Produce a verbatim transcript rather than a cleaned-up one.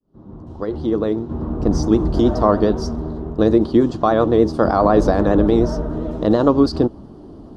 Great healing, can sleep key targets, landing huge bio nades for allies and enemies, and Nano Boost can